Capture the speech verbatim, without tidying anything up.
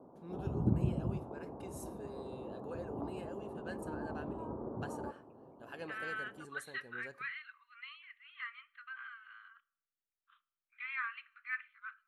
في مود الاغنيه قوي، فبركز في اجواء الاغنيه قوي، فبنسى انا بعمل ايه، بسرح. لو حاجه محتاجه آه تركيز طب مثلا عشان كمذاكره. أجواء الأغنية دي يعني أنت بقى جاي عليك بجري بقى.